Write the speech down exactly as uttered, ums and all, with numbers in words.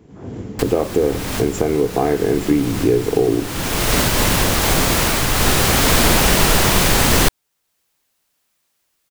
The doctor and son were five and three years old.